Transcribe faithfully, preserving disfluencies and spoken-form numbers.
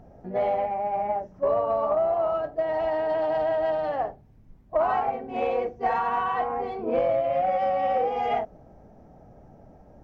Не сходи, ой, місяць ні.